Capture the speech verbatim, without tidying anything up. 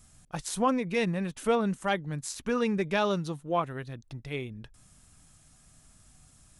I swung again, and it fell in fragments, spilling the gallons of water it had contained.